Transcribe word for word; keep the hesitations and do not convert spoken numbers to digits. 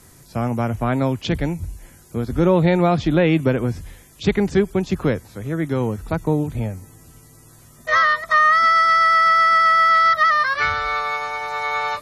Song about a fine old chicken who was a good old hen while she laid, but it was chicken soup when she quit. So here we go with Cluck Old Hen.